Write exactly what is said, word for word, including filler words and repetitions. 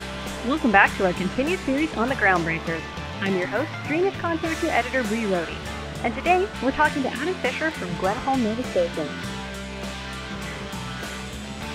Welcome back to our continued series on the Groundbreakers. I'm your host, Dream of Contractor Editor Bree Rohde, and today we're talking to Adam Fisher from Glenholm, Nova Scotia.